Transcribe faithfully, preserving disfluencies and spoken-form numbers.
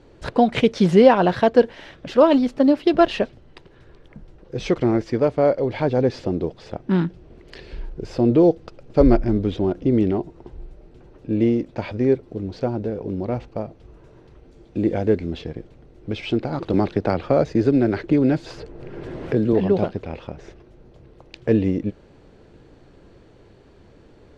كونكريتيزي على خاطر مشروع اللي يستناو فيه برشا. شكرا على الاستضافه. اول حاجه علاش الصندوق الساعه؟ الصندوق فما ان بوزوان ايمينون لتحضير والمساعده والمرافقه لاعداد المشاريع. باش باش نتعاقدوا مع القطاع الخاص يلزمنا نحكيو نفس اللغه نتاع القطاع الخاص اللي